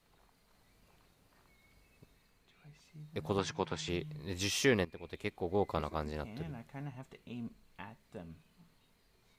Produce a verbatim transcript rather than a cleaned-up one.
で、今年今年じゅっしゅうねんってことで結構豪華な感じになってる。